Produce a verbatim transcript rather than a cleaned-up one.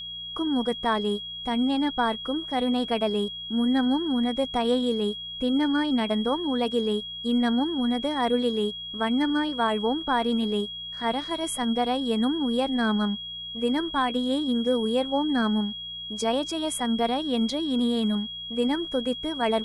முகத்தாலே தன்னென பார்க்கும் கருணை கடலே, முன்னமும் உனது தயையிலே திண்ணமாய் நடந்தோம் உலகிலே, இன்னமும் உனது அருளிலே வண்ணமாய் வாழ்வோம் பாரினிலே. ஹரஹர சங்கர எனும் உயர் நாமம் தினம் பாடியே இங்கு உயர்வோம் நாமும். ஜய ஜய சங்கர என்று இனியேனும் தினம் துதித்து வளர்